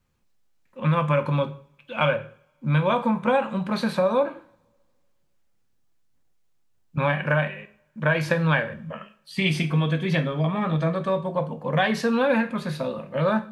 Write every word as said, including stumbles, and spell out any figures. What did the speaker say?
No, pero como, a ver, me voy a comprar un procesador nue- Ra- Ryzen nueve. Va. Sí, sí, como te estoy diciendo, vamos anotando todo poco a poco. Ryzen nueve es el procesador, ¿verdad?